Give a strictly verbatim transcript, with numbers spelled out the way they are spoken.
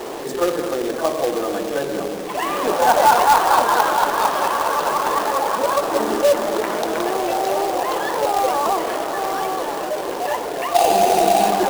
It's perfectly in the cup holder on my treadmill.